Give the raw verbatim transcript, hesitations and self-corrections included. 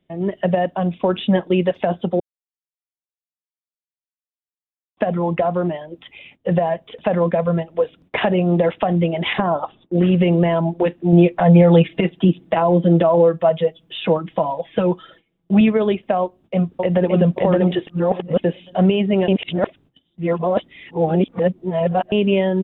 that unfortunately the festival federal government, that federal government was cutting their funding in half, leaving them with ne- a nearly fifty thousand dollars budget shortfall. So we really felt imp- that it was important to know this amazing Canadians